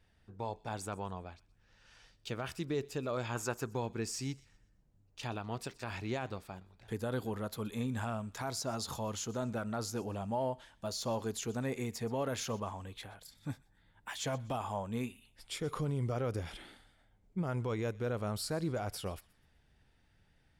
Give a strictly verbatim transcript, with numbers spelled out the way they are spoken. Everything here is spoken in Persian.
باب بر زبان آورد که وقتی به اطلاع حضرت باب رسید کلمات قهریه ادا فرمودند. پدر قرةالعین هم ترس از خوار شدن در نزد علما و ساقط شدن اعتبارش را بهانه کرد. عجب بهانه‌ای. چه کنیم برادر؟ من باید بروم سری به اطراف.